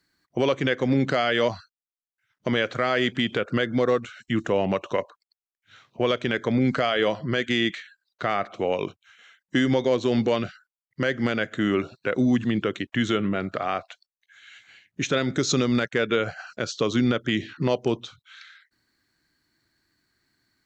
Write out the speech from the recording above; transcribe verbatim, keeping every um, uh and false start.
Ha valakinek a munkája, amelyet ráépített, megmarad, jutalmat kap. Ha valakinek a munkája megég, kárt val. Ő maga azonban megmenekül, de úgy, mint aki tüzön ment át. Istenem, köszönöm neked ezt az ünnepi napot,